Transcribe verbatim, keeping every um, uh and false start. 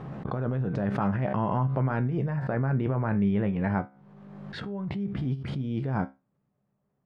ก็จะไม่สนใจฟังให้อ๋อประมาณนี้นะไตรมาสนี้ประมาณนี้อะไรอย่างเงี้ยนะครับช่วงที่พีคพีกอะ